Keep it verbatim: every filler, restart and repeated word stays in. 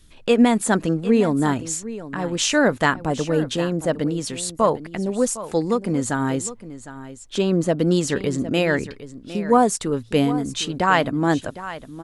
It meant something real nice. I was sure of that by the way James Ebenezer spoke and the wistful look in his eyes. James Ebenezer isn't married. He was to have been, and she died a month ago.